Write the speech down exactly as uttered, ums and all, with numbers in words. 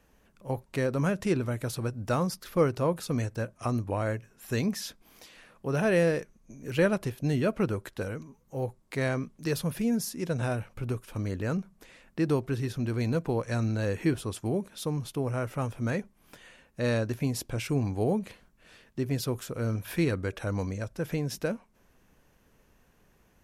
Och de här tillverkas av ett danskt företag som heter Unwired Things. Och det här är relativt nya produkter. Och det som finns i den här produktfamiljen, det är då precis som du var inne på en hushållsvåg som står här framför mig. Det finns personvåg. Det finns också en febertermometer finns det.